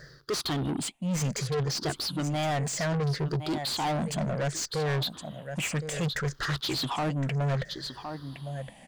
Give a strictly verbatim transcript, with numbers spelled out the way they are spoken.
This time it was easy to hear the steps of a man sounding through the deep silence on the rough stairs, which were caked with patches of hardened mud.